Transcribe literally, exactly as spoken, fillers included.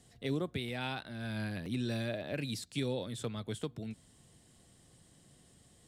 europea, eh, il rischio insomma a questo punto